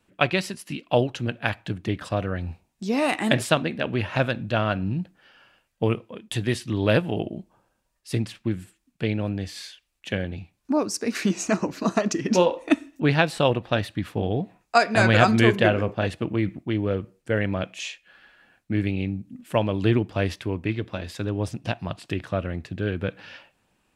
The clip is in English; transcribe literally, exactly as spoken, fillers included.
I guess it's the ultimate act of decluttering. Yeah. And, and something that we haven't done or to this level since we've been on this journey. Well, speak for yourself. I did. Well, we have sold a place before. Oh, no, and we have I'm moved out of a place, but we we were very much moving in from a little place to a bigger place, so there wasn't that much decluttering to do. But